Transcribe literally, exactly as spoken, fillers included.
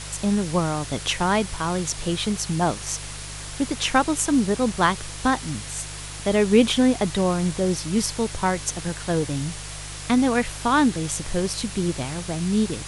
in the world that tried Polly's patience most were the troublesome little black buttons that originally adorned those useful parts of her clothing, and that were fondly supposed to be there when needed.